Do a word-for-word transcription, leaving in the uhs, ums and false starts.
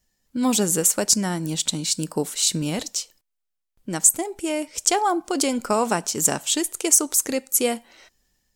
Może zesłać na nieszczęśników śmierć? Na wstępie chciałam podziękować za wszystkie subskrypcje,